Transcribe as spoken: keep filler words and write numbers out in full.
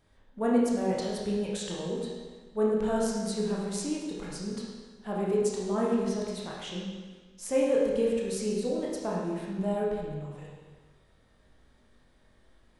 when its merit has been extolled, when the persons who have received the present have evinced a lively satisfaction, say that the gift receives all its value from their opinion of it.